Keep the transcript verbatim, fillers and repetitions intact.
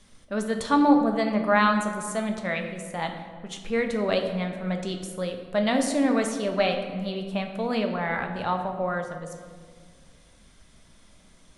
It was the tumult within the grounds of the cemetery, he said, which appeared to awaken him from a deep sleep. But no sooner was he awake than he became fully aware of the awful horrors of his